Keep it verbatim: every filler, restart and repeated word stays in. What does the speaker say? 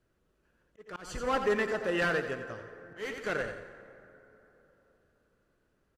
एक आशीर्वाद देने का तैयार है जनता, वेट कर रहे हैं।